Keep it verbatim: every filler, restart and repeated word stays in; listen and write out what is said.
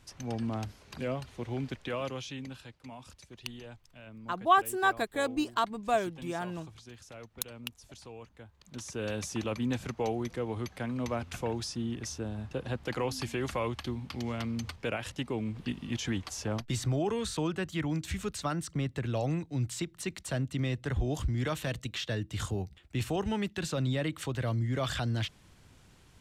wo man ja, vor hundert Jahren wahrscheinlich gemacht für hier ähm, für sich selber ähm, zu versorgen. Es äh, sind Lawinenverbauungen, die heute noch wertvoll sind. Es äh, hat eine grosse Vielfalt und, und ähm, Berechtigung in, in der Schweiz. Ja. Bis morgen soll die rund fünfundzwanzig Meter lang und siebzig Zentimeter hoch Myra fertiggestellt kommen. Bevor man mit der Sanierung von der Amyra kann